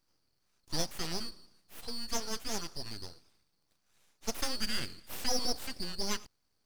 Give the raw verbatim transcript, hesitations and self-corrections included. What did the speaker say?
그 학생은 성장하지 않을 겁니다. 학생들이 시험 없이 공부할